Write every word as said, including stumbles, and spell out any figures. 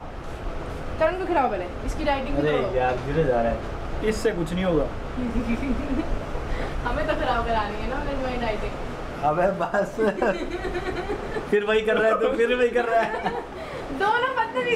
करण को खिलाओ पहले, इसकी डाइटिंग अरे यार गिरे जा रहा है, इससे कुछ नहीं होगा। हमें तो खराब करानी है ना मेरी डाइटिंग। अबे बस फिर वही कर रहा है तो फिर वही कर रहा है दोनों बदतमीज